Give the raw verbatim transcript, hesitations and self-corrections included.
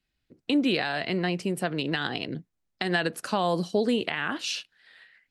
India in nineteen seventy-nine, and that it's called Holy Ash.